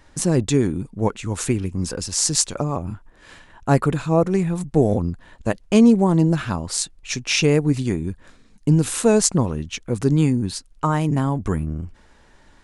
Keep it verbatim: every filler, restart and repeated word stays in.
As I do what your feelings as a sister are, I could hardly have borne that anyone in the house should share with you in the first knowledge of the news I now bring.